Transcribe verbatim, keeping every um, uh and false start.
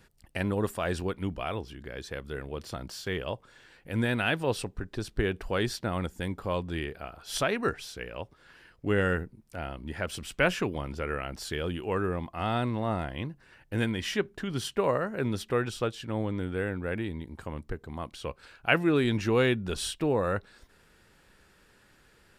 and notifies what new bottles you guys have there and what's on sale. And then I've also participated twice now in a thing called the uh, Cyber Sale, where um, you have some special ones that are on sale. You order them online, and then they ship to the store, and the store just lets you know when they're there and ready, and you can come and pick them up. So I've really enjoyed the store.